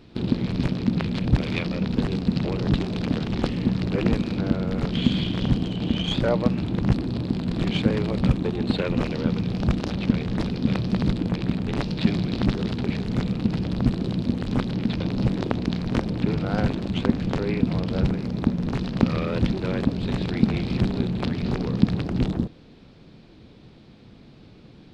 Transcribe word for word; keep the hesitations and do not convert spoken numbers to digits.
maybe I might have been in one or two. Billion uh, seven, you say what? A billion seven on the revenue. That's right. And about maybe a billion two we can really push it through. Two nine six three, and what does that mean? Uh, two nine six three leaves you with three four.